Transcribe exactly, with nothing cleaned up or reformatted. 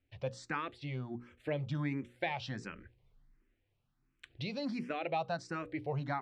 that stops you from doing fascism. Do you think he thought about that stuff before he got